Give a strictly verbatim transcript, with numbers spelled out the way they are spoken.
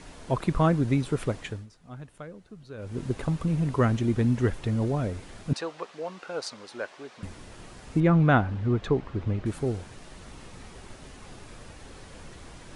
Occupied with these reflections, I had failed to observe that the company had gradually been drifting away, until but one person was left with me, the young man who had talked with me before.